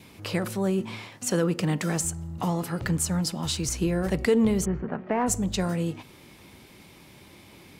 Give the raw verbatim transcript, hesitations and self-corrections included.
carefully so that we can address all of her concerns while she's here. The good news is that the vast majority